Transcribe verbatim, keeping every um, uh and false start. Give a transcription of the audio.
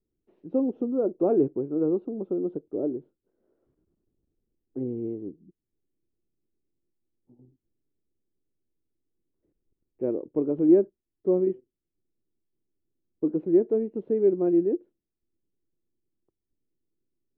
Son, son actuales, pues, ¿no? Las dos son más o menos actuales. Eh, claro, por casualidad, ¿tú has visto, por casualidad, ¿tú has visto Saber Marionette?